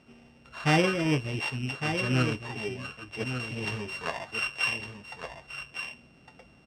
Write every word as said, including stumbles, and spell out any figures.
Higher elevation, higher elevation, general crop.